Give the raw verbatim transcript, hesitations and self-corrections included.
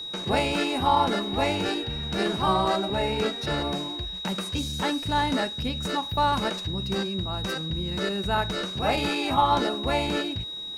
Way Holloway, will Holloway Joe. Als ich ein kleiner Keks noch war, hat Mutti mal zu mir gesagt, Way Holloway,